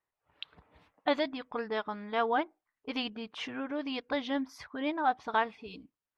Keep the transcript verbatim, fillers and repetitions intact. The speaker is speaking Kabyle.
Ad d-yeqqel diɣen lawan ideg d-yettecrurud yiṭij am tsekrin ɣef tɣaltin.